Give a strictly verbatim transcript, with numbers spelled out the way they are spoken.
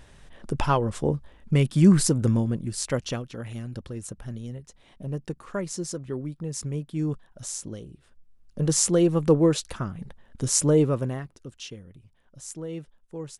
The powerful make use of the moment you stretch out your hand to place a penny in it, and at the crisis of your weakness make you a slave, and a slave of the worst kind, the slave of an act of charity, a slave forced